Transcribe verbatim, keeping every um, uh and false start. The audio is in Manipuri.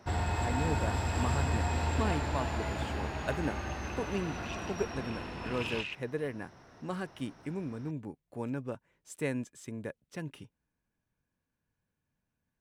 ꯍꯥꯏꯅꯔꯤꯕ ꯃꯍꯥꯛꯅ ꯃꯥꯏ ꯄꯥꯛꯂꯕ ꯁꯣꯠ ꯑꯗꯨꯅ ꯄꯨꯛꯅꯤꯡ ꯊꯧꯒꯠꯂꯗꯨꯅ ꯔꯣꯖꯔ ꯐꯦꯗꯔꯔꯅ ꯃꯍꯥꯛꯀꯤ ꯏꯃꯨꯡ ꯃꯅꯨꯡꯕꯨ ꯀꯣꯟꯅꯕ ꯁ꯭ꯇꯦꯟꯗꯁꯤꯡꯗ ꯆꯪꯈꯤ꯫